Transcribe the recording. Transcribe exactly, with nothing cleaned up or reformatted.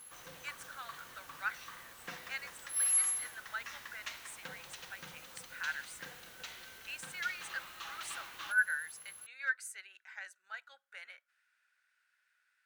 It's called The Rushes, and it's the latest in the Michael Bennett series by James Patterson. A series of gruesome murders in New York City has Michael Bennett